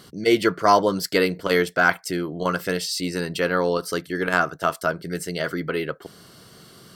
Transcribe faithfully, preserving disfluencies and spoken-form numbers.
major problems getting players back to want to finish the season in general. It's like you're going to have a tough time convincing everybody to play